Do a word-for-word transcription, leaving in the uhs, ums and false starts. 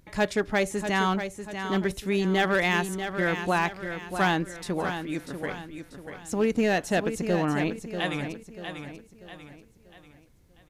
Cut your prices Cut down. Your prices down. Number three, down. never ask never your ask black friends to work for you for free. So what do you think of that tip? It's a good one, right? I think it's a good one.